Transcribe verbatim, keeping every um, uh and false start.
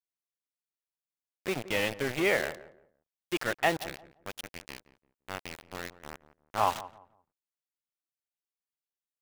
We can get in through here. Secret entrance. What should we do? Oh.